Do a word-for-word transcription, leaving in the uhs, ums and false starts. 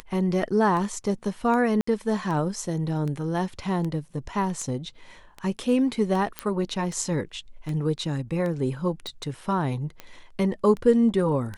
and at last at the far end of the house and on the left hand of the passage I came to that for which I searched, and which I barely hoped to find, an open door.